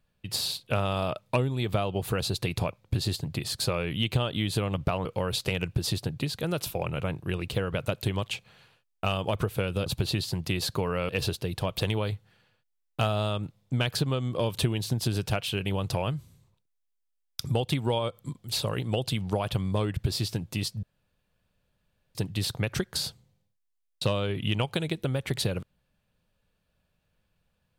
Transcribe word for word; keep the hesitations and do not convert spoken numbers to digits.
it's uh, only available for S S D type persistent disk. So you can't use it on a balanced or a standard persistent disk, and that's fine. I don't really care about that too much. Um, I prefer that persistent disk or a S S D types anyway. Um, maximum of two instances attached at any one time. Multi-write, sorry, multi-writer mode persistent disk, persistent disk metrics. So you're not going to get the metrics out of it.